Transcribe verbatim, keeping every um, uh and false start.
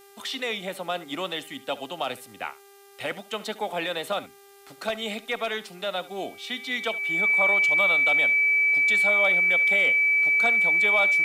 혁신에 의해서만 이뤄낼 수 있다고도 말했습니다. 대북 정책과 관련해선 북한이 핵 개발을 중단하고 실질적 비핵화로 전환한다면 국제사회와 협력해 북한 경제와 중